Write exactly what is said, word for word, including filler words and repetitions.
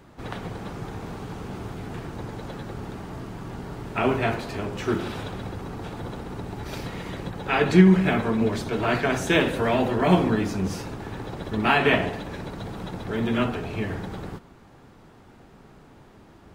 I would have to tell the truth. I do have remorse, but like I said, for all the wrong reasons. For my dad, for ending up in here.